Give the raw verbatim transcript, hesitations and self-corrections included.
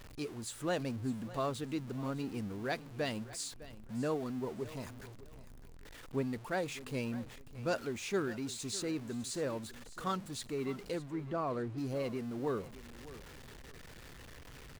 It was Fleming who deposited the money in the wrecked banks, knowing what would happen. When the crash came, Butler's sureties, to save themselves, confiscated every dollar he had in the world.